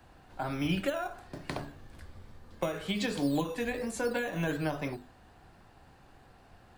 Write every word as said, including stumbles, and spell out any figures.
Amiga? But he just looked at it and said that, and there's nothing